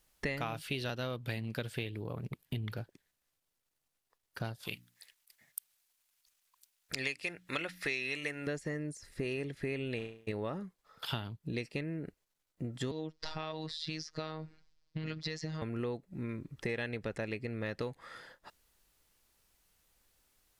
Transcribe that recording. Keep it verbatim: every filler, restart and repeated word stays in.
Ten काफी ज्यादा भयंकर फेल हुआ उन- इनका काफी। लेकिन मतलब fail in the sense fail fail नहीं हुआ, हाँ लेकिन जो था उस चीज का, मतलब जैसे हम लोग म, तेरा नहीं पता लेकिन मैं तो